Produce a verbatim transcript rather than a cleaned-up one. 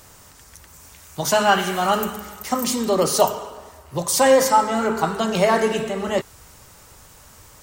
목사는 아니지만은 평신도로서 목사의 사명을 감당해야 되기 때문에